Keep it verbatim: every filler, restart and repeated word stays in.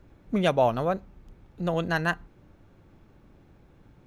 มึงอย่าบอกนะว่าโน้ตนั้นนะ